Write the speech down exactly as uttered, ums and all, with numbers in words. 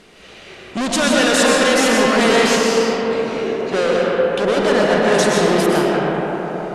Muchos de los hombres y mujeres que, que votan al Partido Socialista